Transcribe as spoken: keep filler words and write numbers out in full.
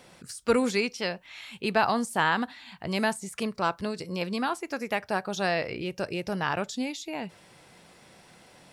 vzprúžiť iba on sám, nemá si s kým tlapnúť. Nevnímal si to ty takto, akože je to, je to náročnejšie?